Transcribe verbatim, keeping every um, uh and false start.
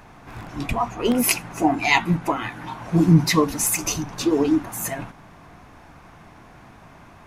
It was raised from everyone who entered the city during the ceremony.